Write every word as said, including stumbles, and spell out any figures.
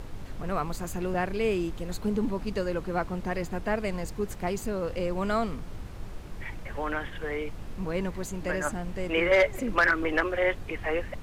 Bueno, vamos a saludarle y que nos cuente un poquito de lo que va a contar esta tarde en Escuts Kaixo, Egunon. Egunon, soy... Bueno, pues interesante. Bueno, mire, sí. bueno mi nombre es Isaías